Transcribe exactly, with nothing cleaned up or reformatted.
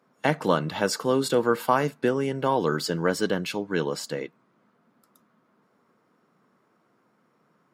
Eklund has closed over five billion dollars in residential real estate.